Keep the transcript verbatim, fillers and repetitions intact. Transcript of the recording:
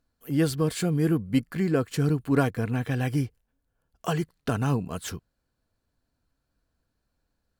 यस वर्ष मेरो बिक्री लक्ष्यहरू पुरा गर्नाका लागि अलिक तनाउमा छु।